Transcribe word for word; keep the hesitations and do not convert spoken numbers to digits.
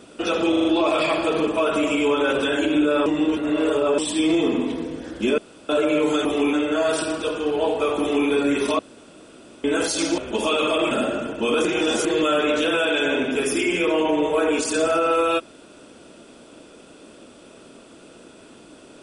اتقوا الله حق تقاته ولا تموتن إلا مسلمون. يا أيها الناس اتقوا ربكم الذي خلق من نفس وخلق منها وبث منهما رجالا كثيرا ونساء